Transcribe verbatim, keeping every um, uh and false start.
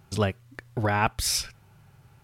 like raps